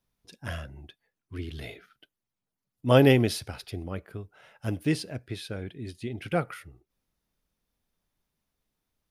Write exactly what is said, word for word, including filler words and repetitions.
and relived. My name is Sebastian Michael, and this episode is the introduction.